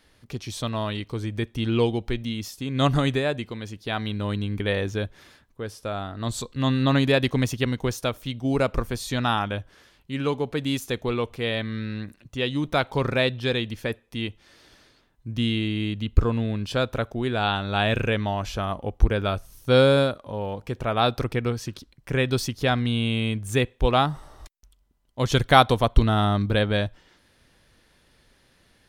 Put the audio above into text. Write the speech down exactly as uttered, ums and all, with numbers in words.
che ci sono i cosiddetti logopedisti. Non ho idea di come si chiamino in inglese. Questa, non, so, non, non ho idea di come si chiami questa figura professionale. Il logopedista è quello che mh, ti aiuta a correggere i difetti di, di pronuncia, tra cui la, la R moscia, oppure la th, o, che tra l'altro credo si, credo si chiami zeppola. Ho cercato, ho fatto una breve